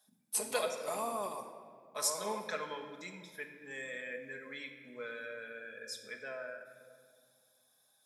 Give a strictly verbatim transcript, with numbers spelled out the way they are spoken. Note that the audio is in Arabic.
تصدق اه. اصلهم اه. كانوا موجودين في الن- النرويج، واسمه ايه ده،